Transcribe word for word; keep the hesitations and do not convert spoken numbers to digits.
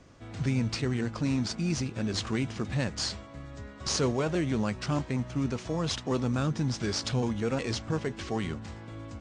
The interior cleans easy and is great for pets. So whether you like tromping through the forest or the mountains, this Toyota is perfect for you.